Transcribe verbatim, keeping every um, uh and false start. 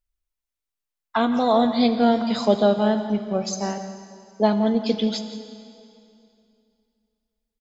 اما آن هنگام که خداوند می‌پرسد، زمانی که دوست